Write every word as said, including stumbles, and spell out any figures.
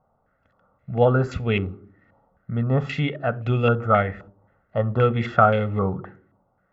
Wallace Way, Munshi Abdullah Drive, and Derbyshire Road.